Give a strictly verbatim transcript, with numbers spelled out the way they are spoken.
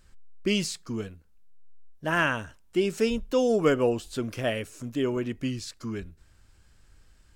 Biskuren. Na, det finns Doberwurst zum Kaufen, die alte Biskuren.